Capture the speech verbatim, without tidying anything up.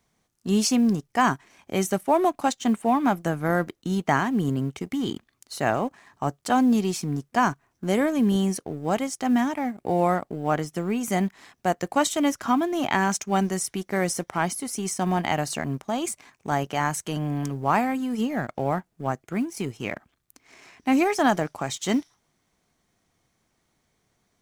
이십니까 is the formal question form of the verb 이다, meaning to be. So, 어쩐 일이십니까 literally means what is the matter or what is the reason, but the question is commonly asked when the speaker is surprised to see someone at a certain place, like asking, why are you here? Or what brings you here? Now here's another question.